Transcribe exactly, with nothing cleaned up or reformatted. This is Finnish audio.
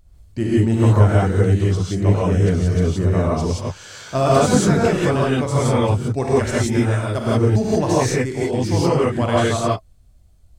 Mikko Häkkö, kiitos Mikko Häkkö vierailusta. Tässä on Kekkonen podcastiin. Tämä tuplasetti on Suomen parissa